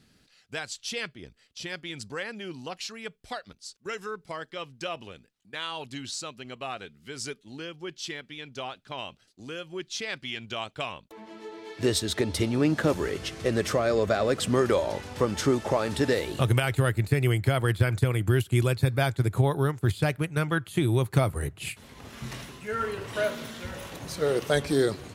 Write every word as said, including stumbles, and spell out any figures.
That's Champion. Champion's brand new luxury apartments. River Park of Dublin. Now do something about it. Visit live with champion dot com. live with champion dot com. This is continuing coverage in the trial of Alex Murdaugh from True Crime Today. Welcome back to our continuing coverage. I'm Tony Bruschi. Let's head back to the courtroom for segment number two of coverage. Jury is present, sir. Sir, thank you.